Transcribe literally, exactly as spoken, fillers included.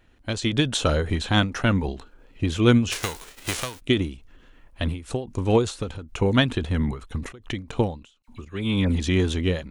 As he did so, his hand trembled, his limbs shook, he felt giddy, and he thought the voice that had tormented him with conflicting taunts was ringing in his ears again.